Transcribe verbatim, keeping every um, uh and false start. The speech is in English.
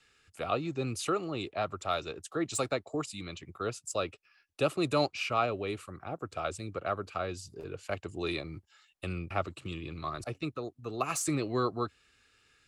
value, then certainly advertise it. It's great. Just like that course that you mentioned, Chris. It's like, definitely don't shy away from advertising, but advertise it effectively and and have a community in mind. I think the the last thing that we're we're